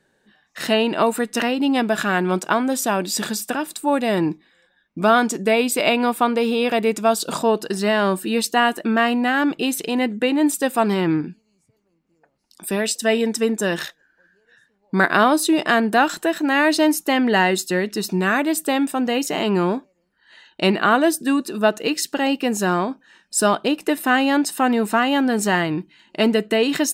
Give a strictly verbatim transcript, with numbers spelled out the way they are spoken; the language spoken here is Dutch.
geen overtredingen begaan, want anders zouden ze gestraft worden. Want deze engel van de Heere, dit was God zelf. Hier staat, mijn naam is in het binnenste van hem. Vers tweeëntwintig. Maar als u aandachtig naar zijn stem luistert, dus naar de stem van deze engel, en alles doet wat ik spreken zal, zal ik de vijand van uw vijanden zijn, en de tegenstander